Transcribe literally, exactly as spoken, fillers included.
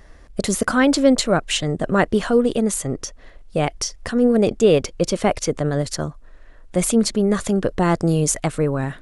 It was the kind of interruption that might be wholly innocent, yet, coming when it did, it affected them a little. There seemed to be nothing but bad news everywhere.